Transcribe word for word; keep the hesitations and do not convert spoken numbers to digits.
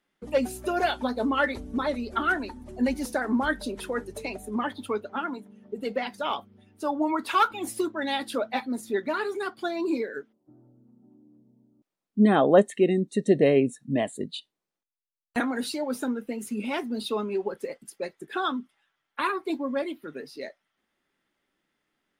They stood up like a mighty, mighty army, and they just started marching toward the tanks and marching toward the armies that they backed off. So when we're talking supernatural atmosphere, God is not playing here. Now let's get into today's message. I'm going to share with some of the things he has been showing me what to expect to come. I don't think we're ready for this yet.